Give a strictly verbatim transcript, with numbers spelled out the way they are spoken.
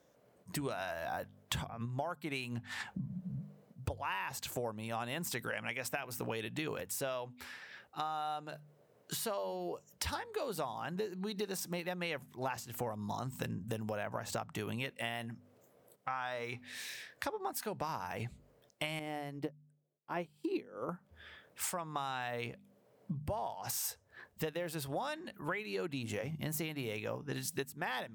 do a, a, t- a marketing blast for me on Instagram. And I guess that was the way to do it. So, um, so time goes on. We did this. That may have lasted for a month, and then whatever. I stopped doing it, and I a couple months go by, and I hear from my boss that there's this one radio D J in San Diego that is that's mad at me